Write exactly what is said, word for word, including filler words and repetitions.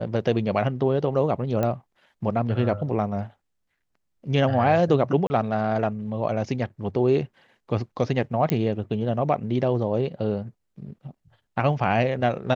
Tại tại vì nhỏ bản thân tôi ấy, tôi cũng đâu có gặp nó nhiều đâu. Một năm nhiều khi gặp có Ờ, một lần à. Như năm ngoái à ấy, tôi gặp đúng một lần là lần mà gọi là sinh nhật của tôi ấy. Còn, còn sinh nhật nó thì kiểu như là nó bận đi đâu rồi ấy. Ừ. À không phải là, là